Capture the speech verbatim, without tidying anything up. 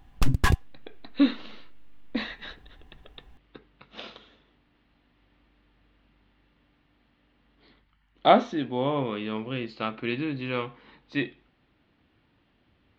Ah, c'est bon, et en vrai, c'est un peu les deux déjà. C'est